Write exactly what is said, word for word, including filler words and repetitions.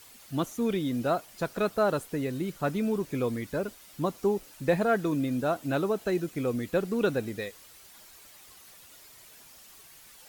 ಮಸ್ಸೂರಿಯಿಂದ ಚಕ್ರತಾ ರಸ್ತೆಯಲ್ಲಿ ಹದಿಮೂರು ಕಿಲೋಮೀಟರ್ ಮತ್ತು ಡೆಹ್ರಾಡೂನ್ನಿಂದ ನಲವತ್ತೈದು ಕಿಲೋಮೀಟರ್ ದೂರದಲ್ಲಿದೆ.